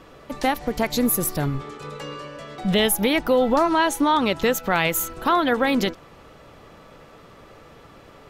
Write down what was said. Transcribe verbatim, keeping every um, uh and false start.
Theft protection system. This vehicle won't last long at this price. Call and arrange it.